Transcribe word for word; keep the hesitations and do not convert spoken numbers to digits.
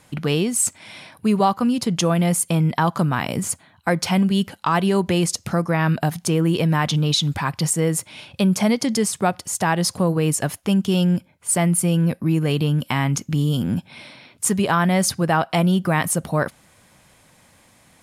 ways, we welcome you to join us in Alchemize, our ten-week audio-based program of daily imagination practices intended to disrupt status quo ways of thinking, sensing, relating, and being. To be honest, without any grant support